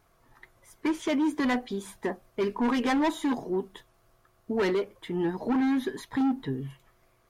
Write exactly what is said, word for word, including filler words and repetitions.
Spécialiste de la piste, elle court également sur route, où elle est une rouleuse sprinteuse.